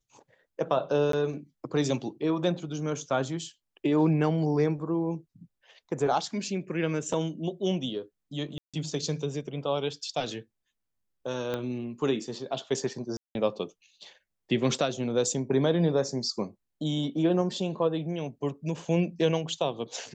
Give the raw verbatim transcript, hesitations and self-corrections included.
Epá, uh, por exemplo, eu dentro dos meus estágios, eu não me lembro, quer dizer, acho que mexi em programação um dia e eu, eu tive seiscentas e trinta horas de estágio. Um, por aí, acho que foi seiscentas e trinta ao todo. Tive um estágio no décimo primeiro e no décimo segundo. E, e eu não mexi em código nenhum, porque no fundo eu não gostava.